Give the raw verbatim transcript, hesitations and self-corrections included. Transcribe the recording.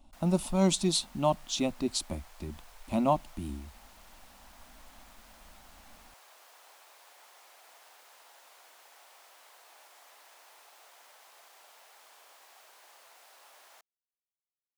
and the first is not yet expected, cannot be.